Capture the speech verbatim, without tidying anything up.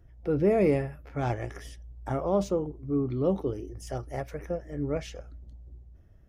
Bavaria products are also brewed locally in South Africa and Russia.